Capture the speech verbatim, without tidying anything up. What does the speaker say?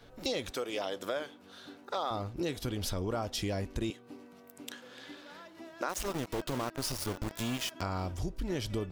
niektorí aj dve a niektorým sa uráči aj tri. Následne potom, ako sa zobudíš a vhupneš do